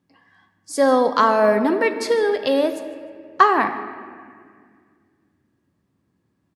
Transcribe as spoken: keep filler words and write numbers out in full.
So our number two is 二